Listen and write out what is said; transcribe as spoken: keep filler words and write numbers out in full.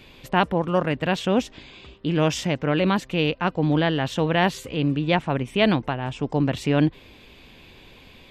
Está por los retrasos y los eh, problemas que acumulan las obras en Villa Fabriciano para su conversión